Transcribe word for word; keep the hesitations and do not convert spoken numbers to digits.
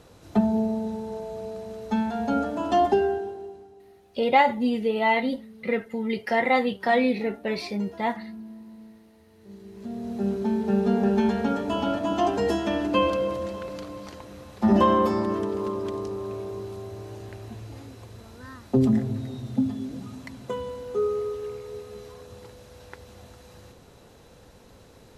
Era d'ideari republicà radical i representà